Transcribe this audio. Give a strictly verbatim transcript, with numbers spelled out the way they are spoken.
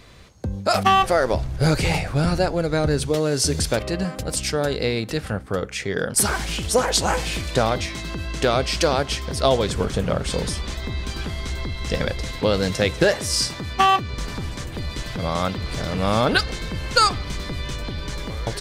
Oh, fireball. Okay, well, that went about as well as expected. Let's try a different approach here. Slash, slash, slash. Dodge, dodge, dodge. That's always worked in Dark Souls. Damn it. Well, then take this. Come on, come on. No, no.